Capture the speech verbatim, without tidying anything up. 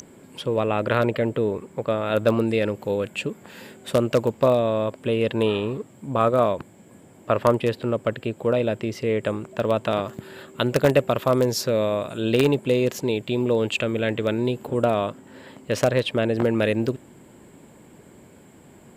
So వాళ్ళ ఆగ్రహానికంటూ ఒక అర్థం ఉంది అనుకోవచ్చు. సో అంత గొప్ప ప్లేయర్ని బాగా పర్ఫామ్ చేస్తున్నప్పటికీ కూడా ఇలా తీసేయటం, తర్వాత అంతకంటే పర్ఫార్మెన్స్ లేని ప్లేయర్స్ని టీంలో ఉంచడం, ఇలాంటివన్నీ కూడా ఎస్ఆర్హెచ్ మేనేజ్మెంట్ మరి ఎందుకు